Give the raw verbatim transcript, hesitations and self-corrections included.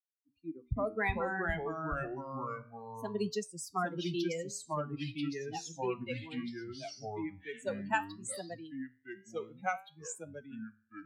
computer programmer, programmer, programmer, somebody just as smart as she is. Smart as she is. That would be a big one. So it would have to be somebody. So it would have to be somebody.